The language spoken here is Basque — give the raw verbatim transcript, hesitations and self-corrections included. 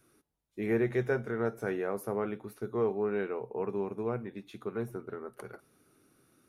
Igeriketa entrenatzailea aho zabalik uzteko egunero ordu-orduan iritsiko naiz entrenatzera.